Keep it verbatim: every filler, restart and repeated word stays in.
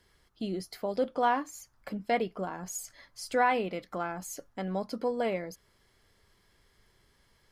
He used folded glass, confetti glass, striated glass, and multiple layers.